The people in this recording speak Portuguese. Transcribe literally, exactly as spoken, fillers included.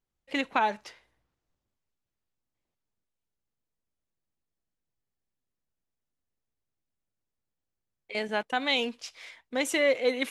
Aquele quarto. Exatamente. Mas se ele